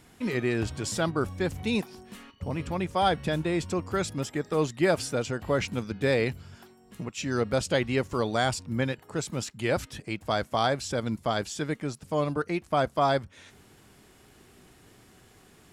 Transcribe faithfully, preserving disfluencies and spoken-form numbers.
It is December fifteenth, twenty twenty-five, ten days till Christmas. Get those gifts. That's our question of the day. What's your best idea for a last-minute Christmas gift? eight five five, seven five, CIVIC is the phone number, eight five five